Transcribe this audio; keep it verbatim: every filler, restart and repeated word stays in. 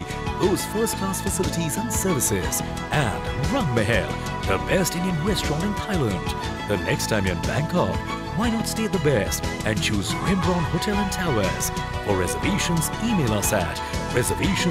boasts first-class facilities and services. And Rang Mahal, the best Indian restaurant in Thailand. The next time you're in Bangkok, why not stay the best and choose Rimron Hotel and Towers? For reservations, email us at reservations